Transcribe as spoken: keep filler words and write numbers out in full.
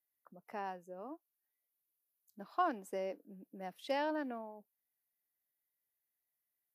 ההקמקה הזו. נכון, זה מאפשר לנו